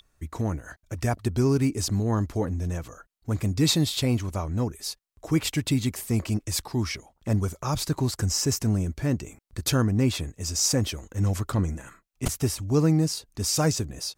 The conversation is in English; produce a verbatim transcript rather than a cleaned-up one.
Corner. Adaptability is more important than ever. When conditions change without notice, quick strategic thinking is crucial. And with obstacles consistently impending, determination is essential in overcoming them. It's this willingness, decisiveness,